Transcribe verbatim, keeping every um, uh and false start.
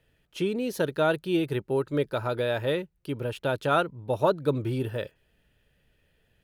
चीनी सरकार की एक रिपोर्ट में कहा गया है, कि भ्रष्टाचार बहुत गंभीर है.